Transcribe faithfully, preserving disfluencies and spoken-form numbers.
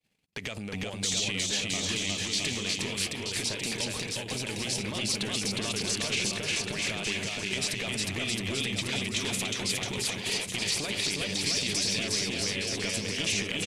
The government, the government wants to stimulate because I think over the recent months there has been a lot of discussion regarding is the government really willing to come into a fight with it. It is likely that we see a scenario where the government issue